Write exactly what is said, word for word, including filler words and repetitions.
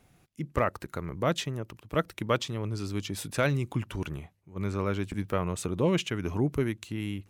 і практиками бачення. Тобто практики бачення, вони зазвичай соціальні і культурні. Вони залежать від певного середовища, від групи, в якій